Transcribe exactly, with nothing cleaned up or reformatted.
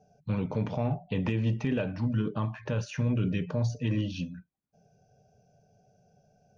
on le comprend, est d'éviter la double imputation de dépenses éligibles.